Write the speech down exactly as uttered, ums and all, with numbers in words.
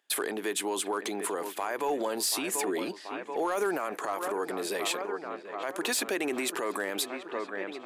for individuals working for a five oh one c three or other nonprofit organization. By participating in these programs,